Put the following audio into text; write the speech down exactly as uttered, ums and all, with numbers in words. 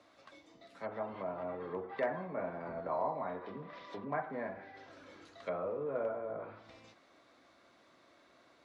Thanh long mà ruột trắng mà đỏ ngoài cũng cũng mắc nha, cỡ uh,